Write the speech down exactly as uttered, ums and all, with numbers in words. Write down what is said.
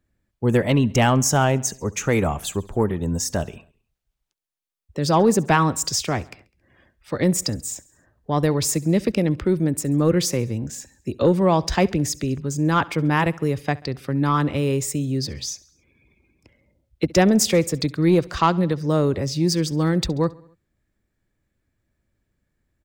Were there any downsides or trade-offs reported in the study? There's always a balance to strike. For instance, while there were significant improvements in motor savings, the overall typing speed was not dramatically affected for non-A A C users. It demonstrates a degree of cognitive load as users learn to work